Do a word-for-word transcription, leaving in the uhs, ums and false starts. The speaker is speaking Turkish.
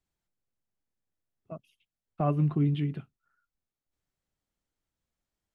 Kazım Koyuncu'ydu.